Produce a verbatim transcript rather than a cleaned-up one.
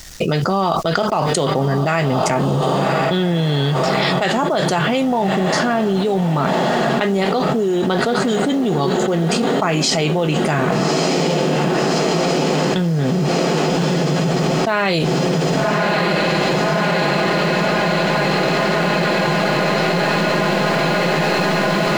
มันก็มันก็ตอบโจทย์ตรงนั้นได้เหมือนกันอืมแต่ถ้าเปิดจะให้มองคุณค่านิยมอ่ะอันนี้ก็คือมันก็คือขึ้นอยู่กับคนที่ไปใช้บริการอืมใช่